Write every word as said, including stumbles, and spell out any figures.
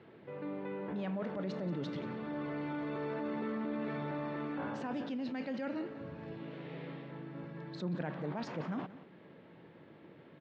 Mi amor por esta industria. ¿Sabe quién es Michael Jordan? Es un crack del básquet, ¿no?